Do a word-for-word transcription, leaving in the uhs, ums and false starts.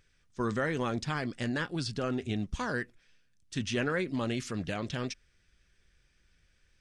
for a very long time, and that was done in part to generate money from downtown